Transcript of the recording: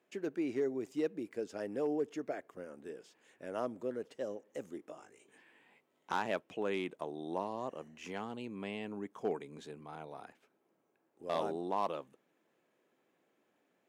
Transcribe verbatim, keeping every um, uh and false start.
to be here with you because I know what your background is, and I'm going to tell everybody. I have played a lot of Johnny Mann recordings in my life. Well, a I'm, lot of them.